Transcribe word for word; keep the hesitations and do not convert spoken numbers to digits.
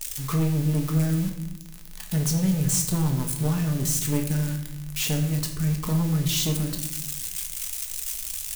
green grown, and many a storm of wildest rigor shall yet break all my shivered